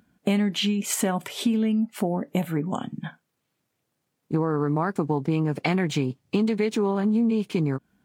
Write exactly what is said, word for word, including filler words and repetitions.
energy self-healing for everyone. You are a remarkable being of energy, individual and unique in your